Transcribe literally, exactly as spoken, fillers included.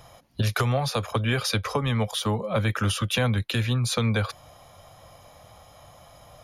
Il commence à produire ses premiers morceaux avec le soutien de Kevin Saunderson.